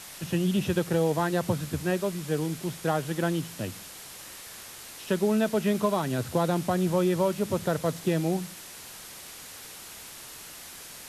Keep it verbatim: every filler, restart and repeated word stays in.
przyczynili się do kreowania pozytywnego wizerunku Straży Granicznej. Szczególne podziękowania składam pani wojewodzie podkarpackiemu